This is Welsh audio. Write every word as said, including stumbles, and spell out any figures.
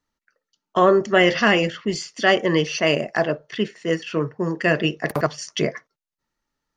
Ond mae rhai rhwystrau yn eu lle ar y priffydd rhwng Hwngari ac Awstria.